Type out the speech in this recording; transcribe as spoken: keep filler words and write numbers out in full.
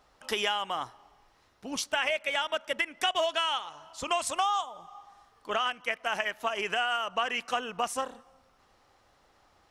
क़ियामा, पूछता है क़यामत के दिन कब होगा। सुनो सुनो, कुरान कहता है फ़इज़ा बरिक़ल बसर,